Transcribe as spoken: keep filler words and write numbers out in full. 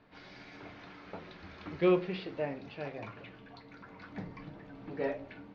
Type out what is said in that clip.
Go push it down. Try again. Okay.